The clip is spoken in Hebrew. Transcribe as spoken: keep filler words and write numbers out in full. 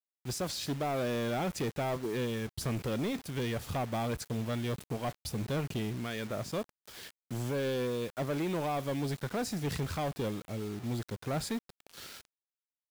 וסבתא שלי באה לארץ, היא הייתה פסנתרנית, והיא הפכה בארץ כמובן להיות קורת פסנתר, כי מה היא ידעה לעשות. ו... אבל היא נורא אהבה מוזיקה קלאסית, והיא חינכה אותי על, על מוזיקה קלאסית.